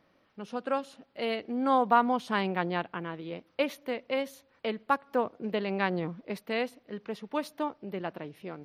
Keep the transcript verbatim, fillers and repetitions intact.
Nosotros eh, no vamos a engañar a nadie. Este es el pacto del engaño, este es el presupuesto de la traición.